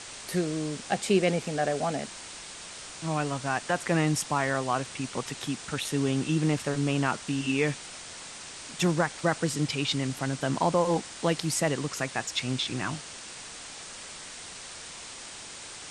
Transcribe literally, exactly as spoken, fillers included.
to achieve anything that I wanted. Oh, I love that. That's going to inspire a lot of people to keep pursuing, even if there may not be direct representation in front of them. Although, like you said, it looks like that's changing now.